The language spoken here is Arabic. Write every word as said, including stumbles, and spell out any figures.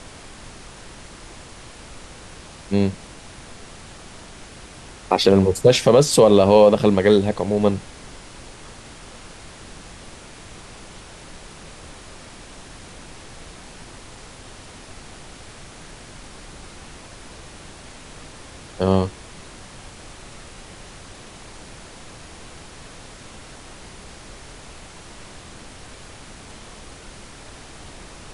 مم. عشان المستشفى بس ولا هو دخل مجال الهاك عموما؟ اه.